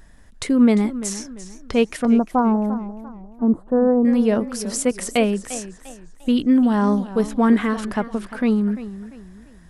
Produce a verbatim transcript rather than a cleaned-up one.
Two minutes. Take from the fire and stir in the yolks of six eggs, beaten well with one half cup of cream.